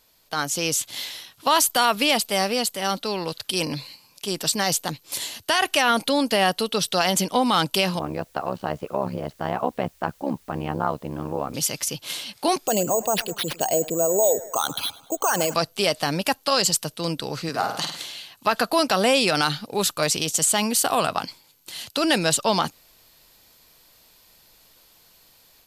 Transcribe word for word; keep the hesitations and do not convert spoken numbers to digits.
Siis vastaa viestejä, viestejä on tullutkin. Kiitos näistä. Tärkeää on tuntea ja tutustua ensin omaan kehoon, jotta osaisi ohjeistaa ja opettaa kumppania nautinnon luomiseksi. Kumppanin opastuksista ei tule loukkaantua. Kukaan ei voi tietää, mikä toisesta tuntuu hyvältä, vaikka kuinka leijona uskoisi itse sängyssä olevan. Tunne myös omat